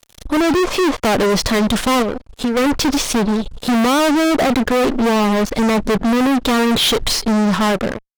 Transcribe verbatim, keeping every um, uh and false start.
When Odysseus thought it was time to follow, he went to the city. He marveled at the great walls and at the many gallant ships in the harbor.